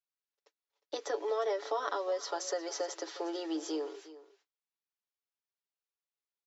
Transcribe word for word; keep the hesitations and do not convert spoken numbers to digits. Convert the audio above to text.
It took more than four hours for services to fully resume.